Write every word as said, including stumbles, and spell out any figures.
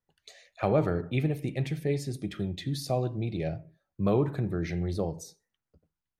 However, even if the interface is between two solid media, mode conversion results.